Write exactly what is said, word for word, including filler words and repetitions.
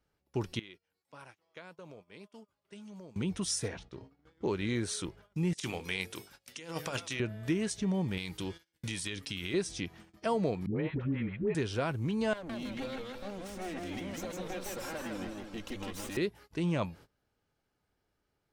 Porque para cada momento tem um momento certo. Por isso, neste momento, quero a partir deste momento dizer que este é o momento de desejar minha amiga um feliz aniversário e que você tenha